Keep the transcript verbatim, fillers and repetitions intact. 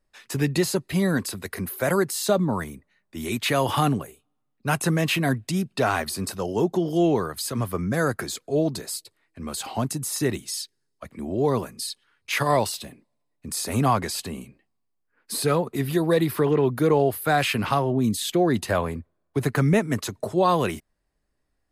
to the disappearance of the Confederate submarine, the H L Hunley, not to mention our deep dives into the local lore of some of America's oldest and most haunted cities, like New Orleans, Charleston, and Saint Augustine. So, if you're ready for a little good old-fashioned Halloween storytelling with a commitment to quality